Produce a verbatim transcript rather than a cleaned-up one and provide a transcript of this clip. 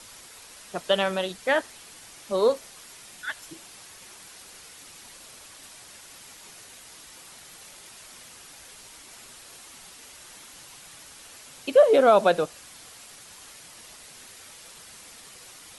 Captain America, Hulk, Nazi. Itu hero apa tuh?